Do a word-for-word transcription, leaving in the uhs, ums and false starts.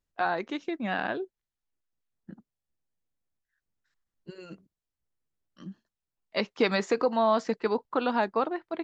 Ay, qué genial. Mm, Es que me sé como, si es que busco los acordes, por